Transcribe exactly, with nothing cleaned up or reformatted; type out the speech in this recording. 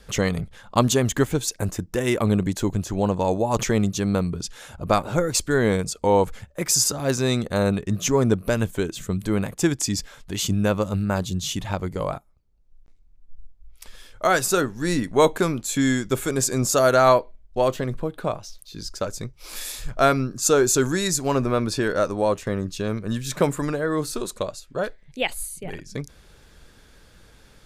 Training. I'm James Griffiths, and today I'm going to be talking to one of our Wild Training Gym members about her experience of exercising and enjoying the benefits from doing activities that she never imagined she'd have a go at. Alright, so Ree, welcome to the Fitness Inside Out Wild Training Podcast, which is exciting. Um, so, so Ree's one of the members here at the Wild Training Gym, and you've just come from an aerial silks class, right? Yes, yeah. Amazing.